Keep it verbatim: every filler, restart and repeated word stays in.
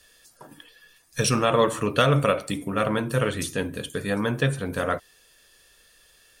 Es un árbol frutal particularmente resistente, especialmente frente a la corrosión.